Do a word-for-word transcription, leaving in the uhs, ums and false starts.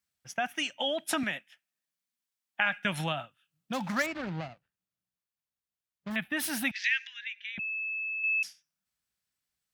That's the ultimate act of love. No greater love. And if this is the example that he gave,